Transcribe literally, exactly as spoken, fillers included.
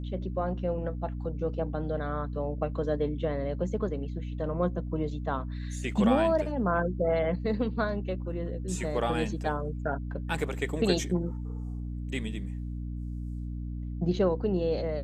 c'è tipo anche un parco giochi abbandonato o qualcosa del genere. Queste cose mi suscitano molta curiosità. Sicuramente. Timore, ma anche, ma anche curio- Sicuramente. curiosità un sacco. Anche perché comunque... Quindi, ci... Dimmi, dimmi. Dicevo, quindi... Eh,